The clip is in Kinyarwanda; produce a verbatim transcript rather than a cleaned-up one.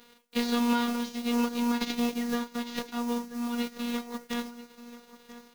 Izo mpamvu zirimo imashini izafasha abo muri iyi ngofero